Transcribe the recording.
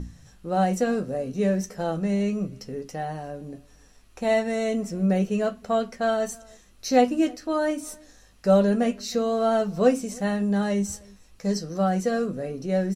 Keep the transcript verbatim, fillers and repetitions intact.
Right, oh, radio's coming to town. Kevin's making a podcast, checking it twice. Gotta make sure our voices sound nice, 'cause right, oh, radio's